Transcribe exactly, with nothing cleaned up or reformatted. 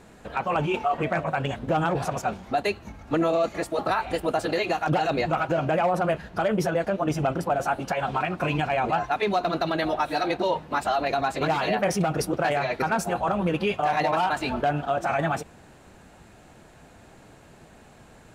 atau lagi uh, prepare pertandingan, nggak ngaruh sama sekali. Berarti menurut Chris Putra, Chris Putra sendiri nggak akan garam ya? Nggak akan garam dari awal sampai kalian bisa lihat kan kondisi Bang Chris pada saat di China kemarin keringnya kayak apa. Ya, tapi buat teman-teman yang mau cut garam itu masalah mereka masing-masing. Ya, ini ya? Versi Bang Chris Putra ya, karena setiap orang memiliki uh, pola dan uh, caranya masing.